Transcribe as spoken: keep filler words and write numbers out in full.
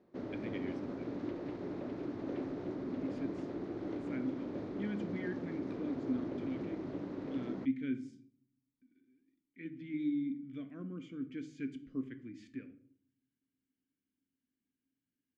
I think I hear something. He sits silently. You know, it's weird when Clug's not talking, uh, because it, the the armor sort of just sits perfectly still.